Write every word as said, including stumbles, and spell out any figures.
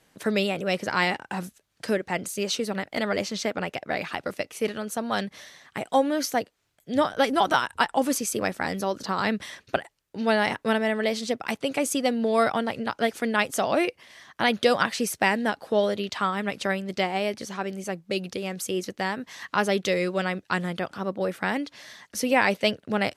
for me anyway, because I have codependency issues when I'm in a relationship and I get very hyper fixated on someone, I almost like not like not that I obviously see my friends all the time, but when I when I'm in a relationship, I think I see them more on like not, like for nights out, and I don't actually spend that quality time like during the day just having these like big D M Cs with them as I do when I'm and I don't have a boyfriend. So yeah, I think when I